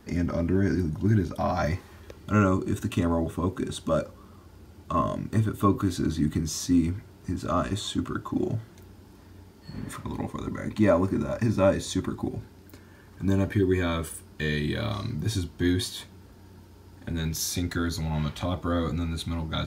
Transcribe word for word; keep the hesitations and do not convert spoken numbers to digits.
and under it. Look at his eye. I don't know if the camera will focus, but um, if it focuses, you can see his eye is super cool. From a little further back. Yeah, look at that. His eye is super cool. And then up here we have a, um, this is boost, and then sinker is the one on the top row, and then this middle guy's